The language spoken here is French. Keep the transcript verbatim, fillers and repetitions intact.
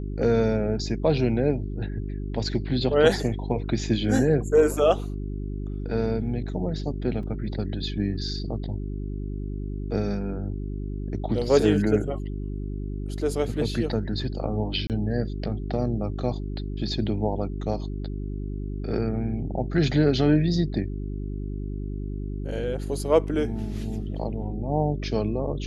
Euh, c'est pas Genève, parce que plusieurs Ouais, personnes croient que c'est Genève. c'est ça. Euh, mais comment elle s'appelle la capitale de Suisse? Attends. Euh, écoute, c'est Vas-y, je te laisse, le réf- je te laisse la réfléchir. capitale de Suisse. Alors Genève, Tintin, la carte. J'essaie de voir la carte. Euh, en plus, je l'ai- j'avais visité. Il faut se rappeler. Hum, Alors là, tu as là,